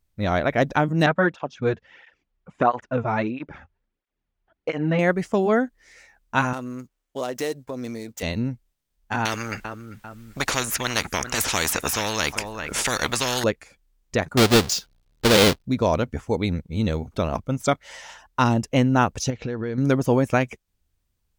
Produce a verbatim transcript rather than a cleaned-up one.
Yeah, like I, I've never, touch wood, felt a vibe in there before. Um, well, I did when we moved in. Um, um, um because when Nick bought this house, it was all like, all like for, it was all like decorated the way we got it before we, you know, done it up and stuff. And in that particular room, there was always like